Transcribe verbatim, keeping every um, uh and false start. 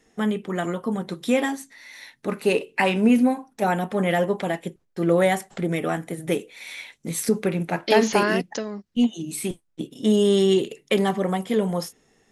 manipularlo como tú quieras, porque ahí mismo te van a poner algo para que tú lo veas primero antes de. Es súper impactante y, Exacto. y sí, y en la forma en que lo mostraron